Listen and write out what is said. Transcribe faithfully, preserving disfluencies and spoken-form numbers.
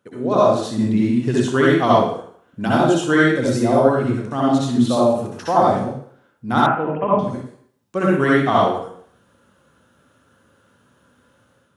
It was, indeed, his great hour, not as great as the hour he had promised himself for the trial, not so public, but a great hour.